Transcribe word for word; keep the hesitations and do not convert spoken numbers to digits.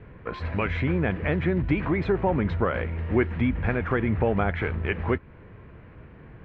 Machine and engine degreaser foaming spray with deep penetrating foam action. It quick